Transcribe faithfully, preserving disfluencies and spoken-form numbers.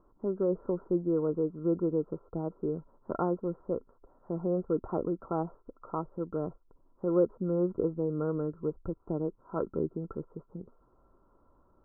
Her graceful figure was as rigid as a statue. Her eyes were fixed. Her hands were tightly clasped across her breast. Her lips moved as they murmured with pathetic, heartbreaking persistence.